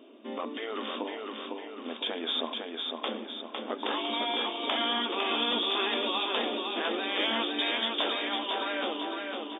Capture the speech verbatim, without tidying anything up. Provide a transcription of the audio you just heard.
My beautiful, beautiful. Let me tell you something. Tell you something. Tell you something. I grew up.